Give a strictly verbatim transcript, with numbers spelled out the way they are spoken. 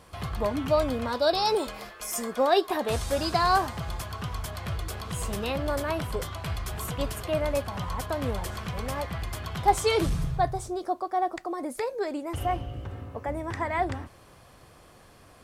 ボンボンにマドレーヌ、すごい食べっぷりだ。思念のナイフ、突きつけられたら後には引けない。菓子売り、私にここからここまで全部売りなさい。お金は払うわ。